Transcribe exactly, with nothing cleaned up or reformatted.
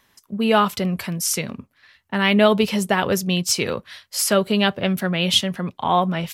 we often consume. And I know because that was me too, soaking up information from all my